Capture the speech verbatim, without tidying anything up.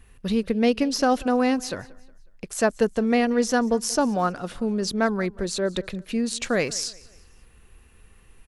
But he could make himself no answer, except that the man resembled someone of whom his memory preserved a confused trace.